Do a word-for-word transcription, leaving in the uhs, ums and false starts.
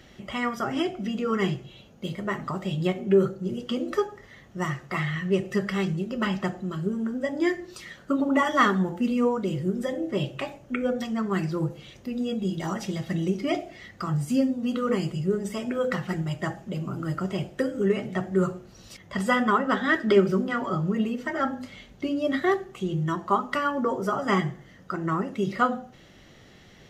Theo dõi hết video này để các bạn có thể nhận được những cái kiến thức và cả việc thực hành những cái bài tập mà Hương hướng dẫn nhé. Hương cũng đã làm một video để hướng dẫn về cách đưa âm thanh ra ngoài rồi. Tuy nhiên thì đó chỉ là phần lý thuyết. Còn riêng video này thì Hương sẽ đưa cả phần bài tập để mọi người có thể tự luyện tập được. Thật ra nói và hát đều giống nhau ở nguyên lý phát âm. Tuy nhiên hát thì nó có cao độ rõ ràng, còn nói thì không.